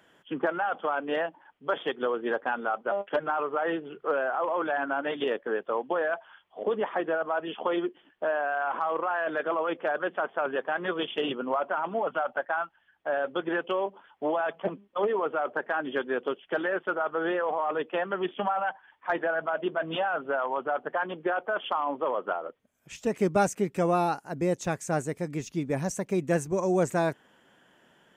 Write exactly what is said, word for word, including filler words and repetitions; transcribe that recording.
چونکە ناتوانێ بەشێک لە وەزیرەکان لابدا کە ناڕزایی ئەو ئەو لایەنانەی لێکرێتەوە. بۆیە خودی حەیدەرابادیش خۆی هاوڕایە لەگەڵ ئەوەی کە بێت چاکسازیەکانی ڕێشەیی بن، واتە هەموو وەزارەتەکان بگرێتەوە و کەمەوەی وەزارەتەکانی ژەگرێتەوە، چونکە لە ئێستادا بەوێ ئەو هەواڵەی کە ئێمە بیستمانە حەیدەرابادی بەنیازە وەزارەتەکانی بگاتە شانزە وەزارەت. شتێکی باس کردکەوە ئەبێت چاکسازیەکە گشتگیر بێ، هەستەکەی دەست بۆ ئەو وەزارەت